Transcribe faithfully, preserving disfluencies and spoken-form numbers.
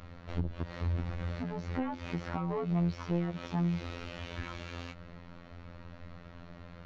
Сказки с холодным сердцем.